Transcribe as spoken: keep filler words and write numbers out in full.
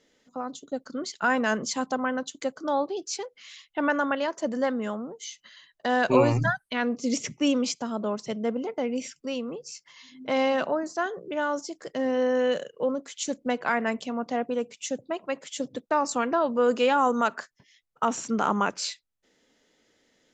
falan çok yakınmış. Aynen, şah damarına çok yakın olduğu için hemen ameliyat edilemiyormuş. Ee, o yüzden Hımm. yani riskliymiş, daha doğrusu edilebilir de riskliymiş. Ee, o yüzden birazcık e, onu küçültmek, aynen kemoterapiyle küçültmek ve küçülttükten sonra da o bölgeyi almak aslında amaç.